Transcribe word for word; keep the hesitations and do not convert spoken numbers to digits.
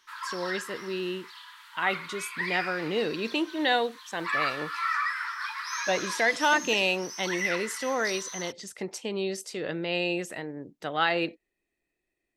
stories that we, I just never knew. You think you know something, but you start talking and you hear these stories and it just continues to amaze and delight.